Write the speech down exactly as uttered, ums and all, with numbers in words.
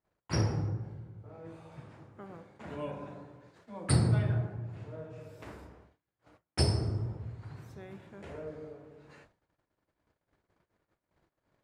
Zeven.